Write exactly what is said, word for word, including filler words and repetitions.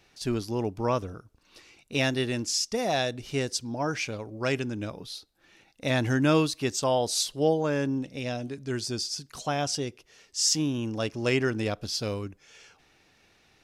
to his little brother. And it instead hits Marcia right in the nose. And her nose gets all swollen. And there's this classic scene like later in the episode